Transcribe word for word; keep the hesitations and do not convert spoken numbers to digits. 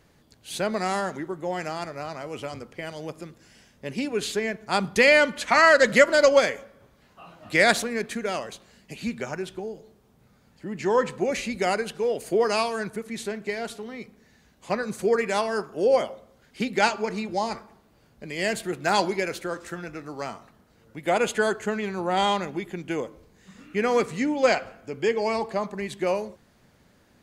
seminar, and we were going on and on. I was on the panel with him, and he was saying, I'm damn tired of giving it away. Gasoline at two dollars. And he got his goal. Through George Bush, he got his goal, four dollars and fifty cents gasoline, one hundred forty dollars oil. He got what he wanted. And the answer is now we got to start turning it around. We got to start turning it around, and we can do it. You know, if you let the big oil companies go,